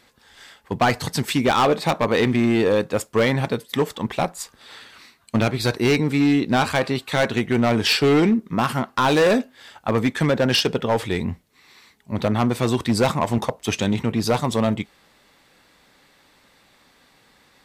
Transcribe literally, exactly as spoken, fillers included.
Wobei ich trotzdem viel gearbeitet habe, aber irgendwie äh, das Brain hatte Luft und Platz. Und da habe ich gesagt, irgendwie Nachhaltigkeit, regional ist schön, machen alle, aber wie können wir da eine Schippe drauflegen? Und dann haben wir versucht, die Sachen auf den Kopf zu stellen. Nicht nur die Sachen, sondern die